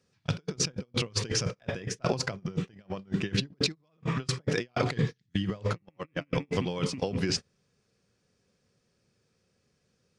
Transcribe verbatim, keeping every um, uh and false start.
I said don't throw sticks at ethics. That was kind of the thing I wanted to give you, but you gotta respect A I. Okay, be welcome, or yeah, overlords, obviously.